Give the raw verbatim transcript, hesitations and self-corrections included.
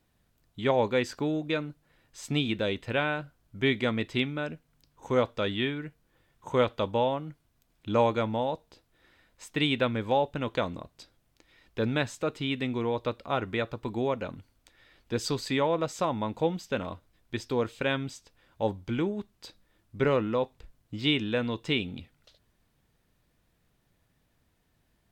Jaga i skogen, snida i trä, bygga med timmer, sköta djur, sköta barn, laga mat, strida med vapen och annat. Den mesta tiden går åt att arbeta på gården. De sociala sammankomsterna består främst av blot, bröllop, gillen och ting.